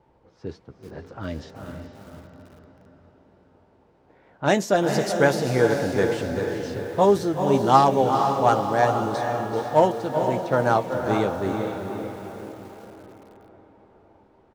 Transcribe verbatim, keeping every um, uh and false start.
system. That's Einstein. Einstein is expressing here the conviction that the supposedly novel quantum randomness will ultimately turn out to be of the